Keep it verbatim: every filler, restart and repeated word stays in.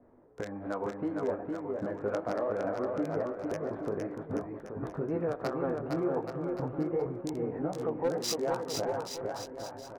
Prendi una bottiglia, metto la parola nella bottiglia e custodire, custodire la parola di Dio, non so come si acqua.